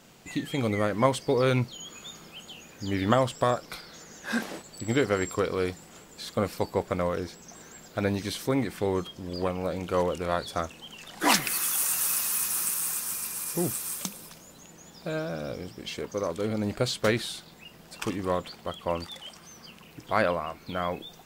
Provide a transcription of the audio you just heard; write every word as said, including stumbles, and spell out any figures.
keep your finger on the right mouse button, move your mouse back. You can do it very quickly. It's just going to fuck up, I know it is. And then you just fling it forward when letting go at the right time. Ooh. Uh, it was a bit shit, but that'll do. And then you press space to put your rod back on. Bite alarm. Now,